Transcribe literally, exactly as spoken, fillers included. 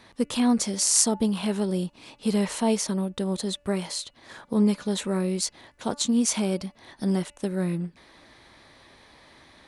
The Countess, sobbing heavily, hid her face on her daughter's breast, while Nicholas rose, clutching his head, and left the room.